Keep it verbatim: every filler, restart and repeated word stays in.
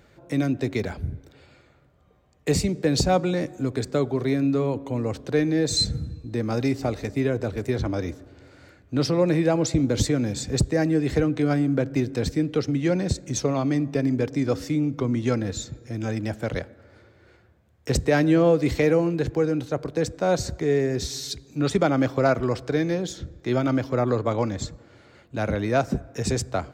en Antequera. Es impensable lo que está ocurriendo con los trenes de Madrid a Algeciras, de Algeciras a Madrid. No solo necesitamos inversiones. Este año dijeron que iban a invertir trescientos millones y solamente han invertido cinco millones en la línea férrea. Este año dijeron, después de nuestras protestas, que nos iban a mejorar los trenes, que iban a mejorar los vagones. La realidad es esta.